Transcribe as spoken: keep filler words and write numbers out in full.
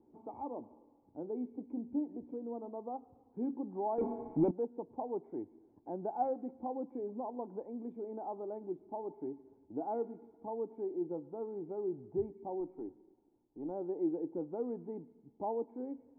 the Arab, and they used to compete between one another who could write the best of poetry. And the Arabic poetry is not like the English or any other language poetry. The Arabic poetry is a very, very deep poetry. You know, there is a, it's a very deep poetry,